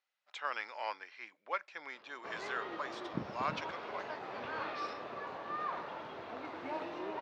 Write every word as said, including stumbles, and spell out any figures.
turning on the heat. What can we do? Is there a place to lodge a complaint?